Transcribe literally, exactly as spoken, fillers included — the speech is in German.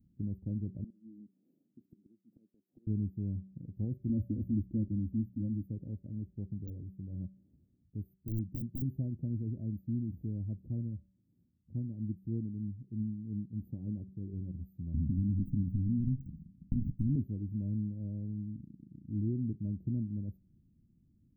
Ich bin auf keinen Job angewiesen. Ich bin größtenteils auch froh, wenn ich so raus bin aus der Öffentlichkeit, wenn ich nicht die ganze Zeit auch angesprochen werde. Also von daher, das, den Fall kann ich euch allen ziehen. Ich äh, habe keine, keine Ambitionen im, im, im, im Verein aktuell irgendwas zu machen. Ich bin nicht, weil ich mein ähm, Leben mit meinen Kindern, mit meiner